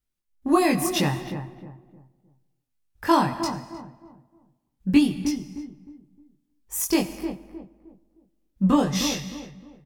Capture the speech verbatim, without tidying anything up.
Words check. Cart. Beat. Stick. Bush.